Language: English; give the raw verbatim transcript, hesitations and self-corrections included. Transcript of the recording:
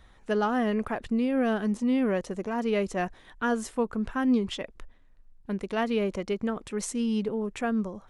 The lion crept nearer and nearer to the gladiator, as for companionship, and the gladiator did not recede or tremble.